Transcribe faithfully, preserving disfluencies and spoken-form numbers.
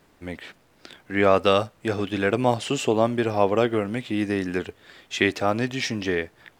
demek. Rüyada Yahudilere mahsus olan bir havra görmek iyi değildir. Şeytani düşünceye,